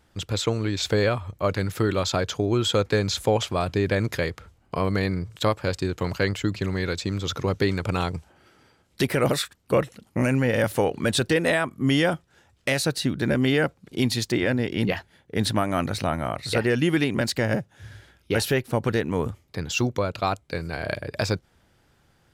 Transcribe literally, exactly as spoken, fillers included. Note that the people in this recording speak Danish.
personlige sfære, og den føler sig truet, så dens forsvar, det er et angreb. Og med en tophastighed på omkring tyve kilometer i timen, så skal du have benene på nakken. Det kan du også godt regne med, at jeg får. Men så den er mere assertiv, den er mere insisterende end, ja. end så mange andre slangearter. Så ja. det er alligevel en, man skal have ja. respekt for på den måde. Den er super adræt, den er... Altså,